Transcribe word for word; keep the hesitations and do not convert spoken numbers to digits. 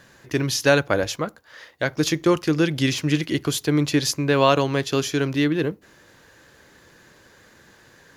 Sizlerle paylaşmak. Yaklaşık dört yıldır girişimcilik ekosistemin içerisinde var olmaya çalışıyorum diyebilirim.